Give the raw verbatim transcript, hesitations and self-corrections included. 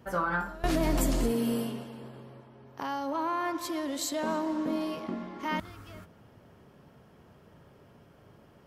zona.